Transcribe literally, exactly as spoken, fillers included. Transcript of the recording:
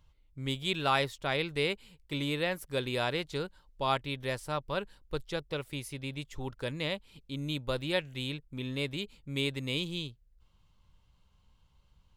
मिगी लाइफस्टाइल दे क्लीयरैंस गलियारे च पार्टी ड्रैस्सा पर पच्हत्तर फीसदी दी छूटा कन्नै इन्नी बधिया डील मिलने दी मेद नेईं ही।